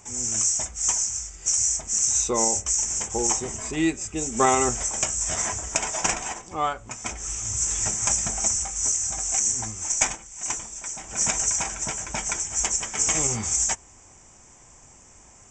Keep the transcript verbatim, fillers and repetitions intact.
Salt. Pulls it. See, it's getting browner. Alright.